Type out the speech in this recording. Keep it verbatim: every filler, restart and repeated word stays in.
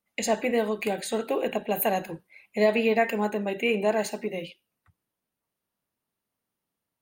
Esapide egokiak sortu eta plazaratu, erabilerak ematen baite indarra esapideei.